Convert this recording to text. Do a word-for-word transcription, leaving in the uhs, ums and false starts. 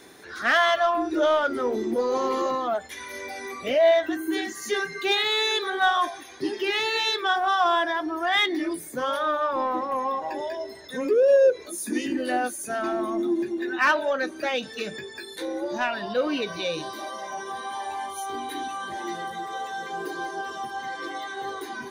I don't go no more. Ever since you came along, you gave my heart a brand new song. Ooh, a sweet love song. I want to thank you. Hallelujah, Jesus.